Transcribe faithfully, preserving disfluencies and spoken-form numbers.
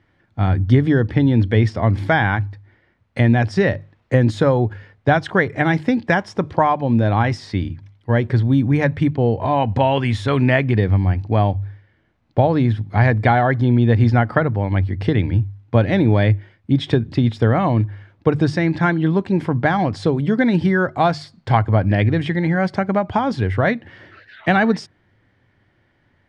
Uh, give your opinions based on fact, and that's it. And so that's great. And I think that's the problem that I see, right? Because we we had people, oh, Baldy's so negative. I'm like, well, Baldy's, I had a guy arguing me that he's not credible. I'm like, you're kidding me. But anyway, each to, to each their own. But at the same time, you're looking for balance. So you're going to hear us talk about negatives. You're going to hear us talk about positives, right? And I would